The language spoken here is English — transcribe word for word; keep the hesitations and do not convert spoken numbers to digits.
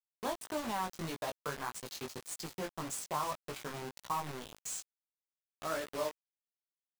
Let's go now to New Bedford, Massachusetts, to hear from scallop fisherman Tom Meeks. All right, well,